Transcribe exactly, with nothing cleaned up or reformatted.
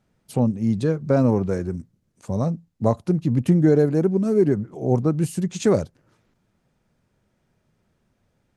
Son iyice ben oradaydım falan. Baktım ki bütün görevleri buna veriyor. Orada bir sürü kişi var.